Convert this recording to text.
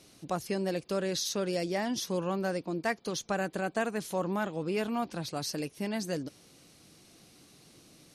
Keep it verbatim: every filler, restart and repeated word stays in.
Ocupación de electores Soria ya en su ronda de contactos para tratar de formar gobierno tras las elecciones del